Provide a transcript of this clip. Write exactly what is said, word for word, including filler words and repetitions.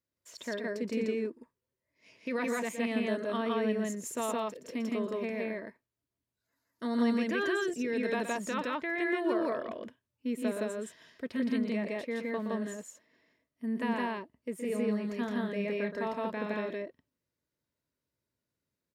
start to do. He rests, he rests a hand, hand on Ayuin's soft, tangled hair. Only, Only because, because you're, you're the best, best doctor, doctor in the world, he says, he says pretending to get cheerfulness. And that, that is the only time they ever talk about it.